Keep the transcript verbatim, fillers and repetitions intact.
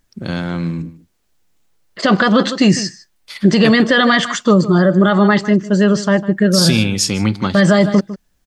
Ahm, Isto é um bocado batutice. Antigamente era mais custoso, não era? Demorava mais tempo fazer o site do que agora. sim, sim, muito mais. Vais aí